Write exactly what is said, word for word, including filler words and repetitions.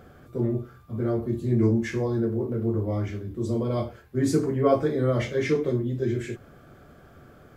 k tomu, aby nám květiny doručovali nebo, nebo dováželi. To znamená, když se podíváte i na náš e-shop, tak vidíte, že všechno